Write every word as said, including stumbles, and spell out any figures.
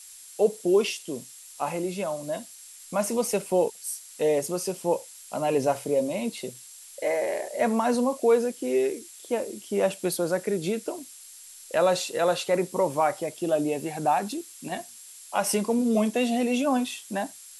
oposto à religião, né? Mas se você for, é, se você for analisar friamente, é, é mais uma coisa que, que, que as pessoas acreditam, elas, elas querem provar que aquilo ali é verdade, né? Assim como muitas religiões, né?